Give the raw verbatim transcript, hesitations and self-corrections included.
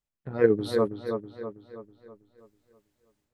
ايوه بالظبط.